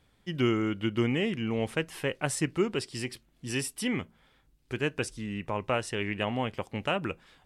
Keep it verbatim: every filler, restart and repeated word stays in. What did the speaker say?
de, de données, ils l'ont en fait fait assez peu parce qu'ils ex- ils estiment, peut-être parce qu'ils ne parlent pas assez régulièrement avec leur comptable,